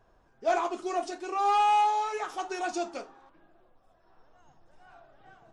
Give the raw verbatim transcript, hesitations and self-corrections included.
يلعب الكرة بشكل رائع، خطيرة جدا.